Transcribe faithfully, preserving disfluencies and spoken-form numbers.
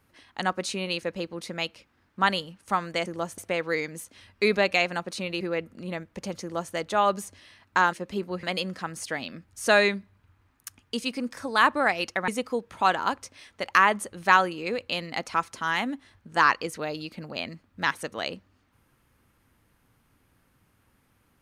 an opportunity for people to make money from their lost spare rooms. Uber gave an opportunity who had, you know, potentially lost their jobs um, for people with an income stream. So if you can collaborate around a physical product that adds value in a tough time, that is where you can win massively.